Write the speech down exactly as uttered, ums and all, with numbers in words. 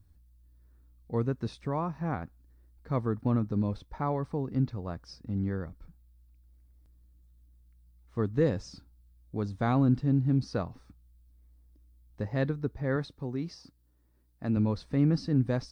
or that the straw hat covered one of the most powerful intellects in Europe. For this was Valentin himself, the head of the Paris police and the most famous investigator